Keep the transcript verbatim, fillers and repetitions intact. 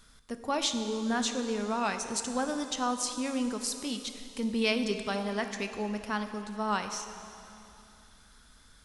The question will naturally arise as to whether the child's hearing of speech can be aided by an electric or mechanical device.